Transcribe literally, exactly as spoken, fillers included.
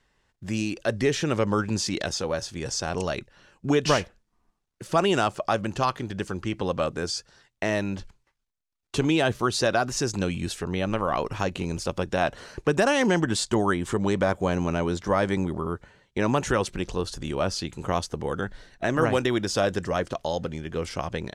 the addition of emergency S O S via satellite, which, right. funny enough, I've been talking to different people about this, and to me, I first said, ah, this is no use for me. I'm never out hiking and stuff like that. But then I remembered a story from way back when, when I was driving. We were, you know, Montreal's pretty close to the U S, so you can cross the border. I remember right. one day we decided to drive to Albany to go shopping,